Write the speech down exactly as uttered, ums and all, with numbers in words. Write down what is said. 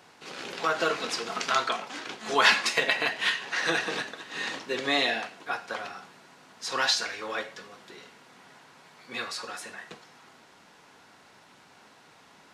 こうやって歩くんですよ。なんかこうやってで目あったらそらしたら弱いって思って目をそらせない。